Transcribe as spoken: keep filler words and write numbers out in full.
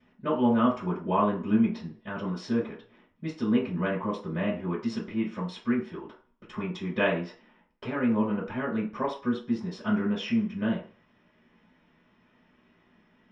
Not long afterward, while in Bloomington, out on the circuit, Mister Lincoln ran across the man who had disappeared from Springfield, between two days, carrying on an apparently prosperous business under an assumed name.